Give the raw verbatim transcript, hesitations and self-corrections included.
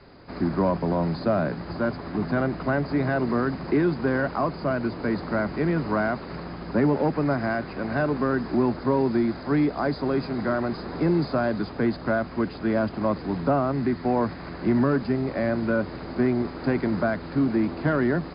to draw up alongside. That's Lieutenant Clancy Hadalberg is there outside the spacecraft in his raft. They will open the hatch, and Hadalberg will throw the three isolation garments inside the spacecraft, which the astronauts will don before emerging and uh, being taken back to the carrier.